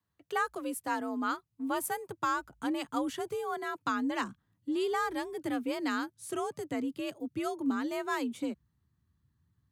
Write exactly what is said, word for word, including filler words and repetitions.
કેટલાક વિસ્તારોમાં, વસંત પાક અને ઔષધિઓના પાંદડા લીલા રંગદ્રવ્યના સ્રોત તરીકે ઉપયોગમાં લેવાય છે.